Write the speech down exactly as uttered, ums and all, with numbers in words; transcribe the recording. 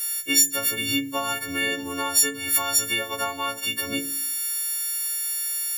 اس تفریحی پارک میں مناسب حفاظتی اقدامات کی کمی